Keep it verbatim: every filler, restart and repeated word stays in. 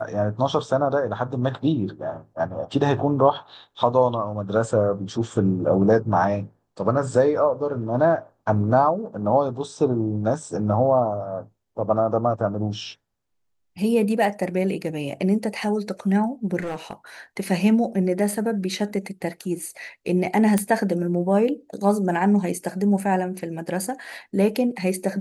يعني اتناشر سنة ده إلى حد ما كبير، يعني يعني أكيد هيكون راح حضانة أو مدرسة بيشوف الأولاد معاه. طب أنا إزاي أقدر إن أنا أمنعه إن هو يبص للناس إن هو، طب أنا ده ما تعملوش. هي دي بقى التربية الإيجابية، إن أنت تحاول تقنعه بالراحة، تفهمه إن ده سبب بيشتت التركيز، إن أنا هستخدم الموبايل غصبا عنه هيستخدمه فعلا في المدرسة، لكن هيستخدمه